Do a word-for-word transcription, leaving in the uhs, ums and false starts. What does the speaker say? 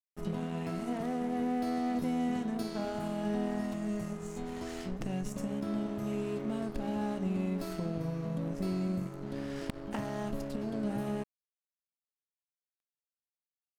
My head in a vice, destined to leave my body for the afterlife.